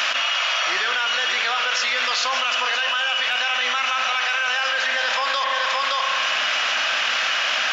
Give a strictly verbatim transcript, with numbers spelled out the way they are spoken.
Y de un Atleti que va persiguiendo sombras porque no hay manera. Fíjate, ahora Neymar lanza la carrera de Alves, línea de fondo, de fondo.